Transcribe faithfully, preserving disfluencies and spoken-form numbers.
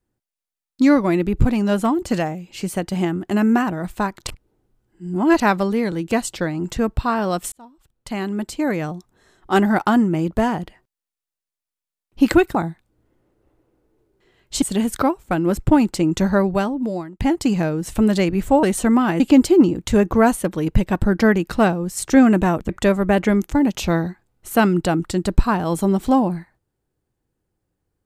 "You're going to be putting those on today," she said to him in a matter-of-fact, cavalierly gesturing to a pile of soft tan material on her unmade bed. He quickly. She said his girlfriend was pointing to her well-worn pantyhose from the day before. They surmised. He continued to aggressively pick up her dirty clothes strewn about ripped-over bedroom furniture, some dumped into piles on the floor.